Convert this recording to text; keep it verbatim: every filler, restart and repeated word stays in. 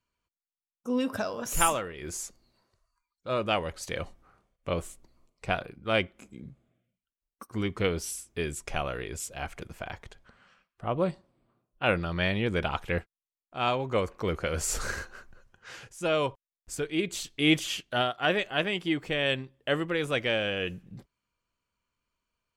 Glucose. Calories. Oh, that works too. Both. Cal- like, glucose is calories after the fact. Probably. I don't know, man. You're the doctor. Uh, we'll go with glucose. so, so each, each, uh, I think, I think you can, everybody's like a